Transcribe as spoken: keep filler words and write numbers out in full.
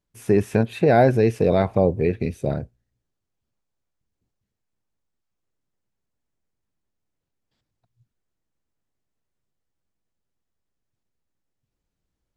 seiscentos reais aí, sei lá, talvez, quem sabe.